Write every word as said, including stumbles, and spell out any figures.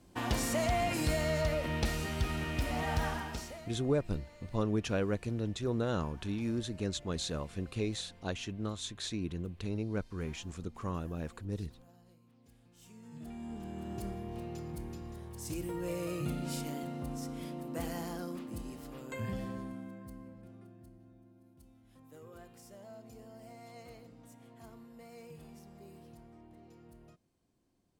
It is a weapon upon which I reckoned until now to use against myself in case I should not succeed in obtaining reparation for the crime I have committed. Situations bow before the works of your hands amaze me.